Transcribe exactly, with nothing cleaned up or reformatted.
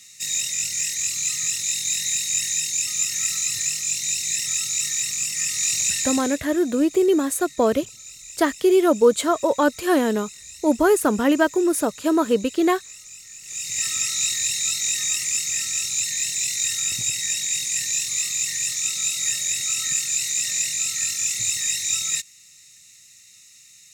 ବର୍ତ୍ତମାନଠାରୁ ଦୁଇ ତିନି ମାସ ପରେ ଚାକିରିର ବୋଝ ଓ ଅଧ୍ୟୟନ ଉଭୟ ସମ୍ଭାଳିବାକୁ ମୁଁ ସକ୍ଷମ ହେବି କି ନା,